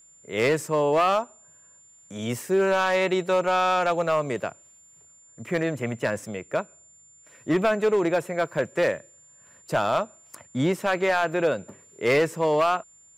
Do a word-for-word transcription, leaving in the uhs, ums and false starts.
에서와 이스라엘이더라 라고 나옵니다. 표현이 좀 재밌지 않습니까? 일반적으로 우리가 생각할 때, 자, 이삭의 아들은 에서와